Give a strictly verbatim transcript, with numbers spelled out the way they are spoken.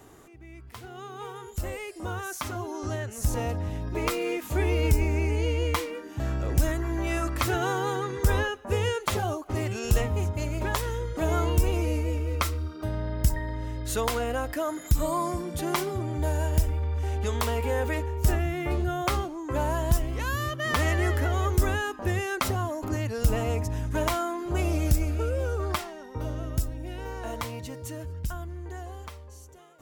Come take my soul and set me free. When you come, wrap them chocolate legs around me. So when I come home tonight, you'll make everything alright. When you come, wrap them chocolate legs around me. I need you to understand.